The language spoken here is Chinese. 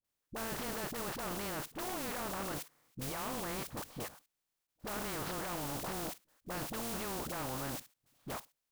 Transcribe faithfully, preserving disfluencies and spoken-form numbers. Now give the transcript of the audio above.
但是现在社会上面呢，终于让他们扬眉吐气了。上面有时候让我们哭，但终究让我们笑。